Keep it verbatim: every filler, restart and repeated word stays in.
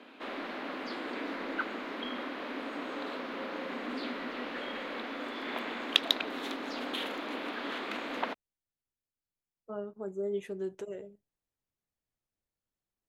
嗯，我觉得你说的对。